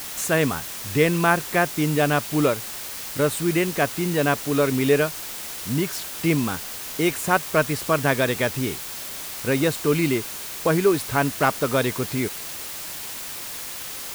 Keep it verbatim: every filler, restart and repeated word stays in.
सयमा डेनमार्कका तीनजना पुलर र स्विडेनका तीनजना पुलर मिलेर मिक्स्ड टिममा एकसाथ प्रतिस्पर्धा गरेका थिए र यस टोलीले पहिलो स्थान प्राप्त गरेको थियो।